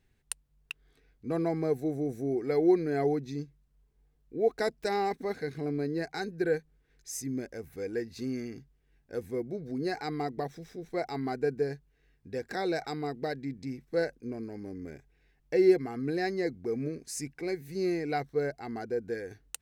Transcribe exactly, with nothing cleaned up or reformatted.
Nɔnɔme vovovo le wo nɔewo dzi. Wo katã ƒe xexlẽme nye adre si me eve le dzĩe, eve bubu nye amagbaƒuƒu ƒe amadede, ɖeka le amagbaɖiɖi ƒe nɔnɔme me eye mamlɛa nye gbemu si klẽ vie la ƒe amadede.